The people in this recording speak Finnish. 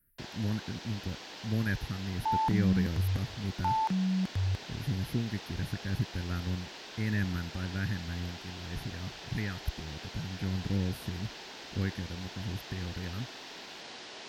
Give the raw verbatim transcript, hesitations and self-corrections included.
mon, niin monethan niistä teorioista, mitä siinä Funkikirjassa käsitellään, on enemmän tai vähemmän jonkinlaisia reaktioita tähän John Rawlsin oikeudenmukaisuusteoriaan.